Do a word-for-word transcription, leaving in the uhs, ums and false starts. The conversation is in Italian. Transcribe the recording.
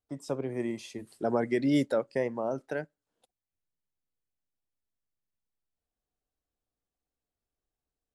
pizza preferisci? La margherita, ok, ma altre?